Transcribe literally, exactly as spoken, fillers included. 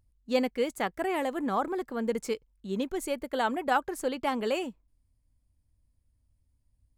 எனக்கு சர்க்கரை அளவு நார்மலுக்கு வந்துடுச்சு. இனிப்பு சேர்த்துக்கலாம்னு டாக்டர் சொல்லிட்டாங்களே.